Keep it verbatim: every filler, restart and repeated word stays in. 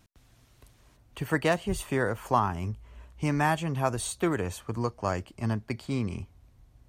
To forget his fear of flying, he imagined how the stewardess would look like in a bikini.